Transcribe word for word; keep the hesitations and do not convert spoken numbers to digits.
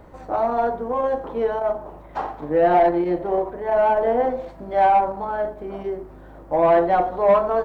Aduokie, vėlydų krelės nematys, o ne plonos